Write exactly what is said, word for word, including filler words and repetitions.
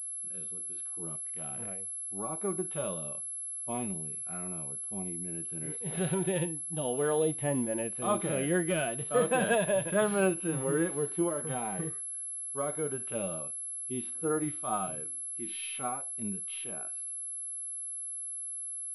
as like this corrupt guy. Right. Rocco Ditello. Finally, I don't know, we're twenty minutes in or something. No, we're only ten minutes in, okay. So you're good. Okay, ten minutes in, we're, we're to our guy, Rocco Ditello. He's thirty-five. He's shot in the chest.